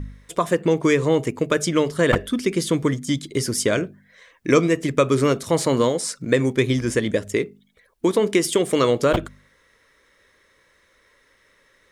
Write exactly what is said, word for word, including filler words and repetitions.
parfaitement cohérentes et compatibles entre elles à toutes les questions politiques et sociales. L'homme n'a-t-il pas besoin de transcendance, même au péril de sa liberté? Autant de questions fondamentales